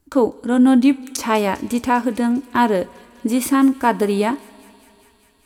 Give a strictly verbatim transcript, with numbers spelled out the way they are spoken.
खौ रणदीप झाया दिथा होदों आरो जीशान कादरिआ